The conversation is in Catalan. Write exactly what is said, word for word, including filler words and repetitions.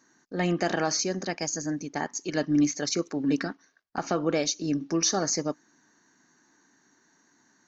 La interrelació entre aquestes entitats i l'administració pública afavoreix i impulsa la seva.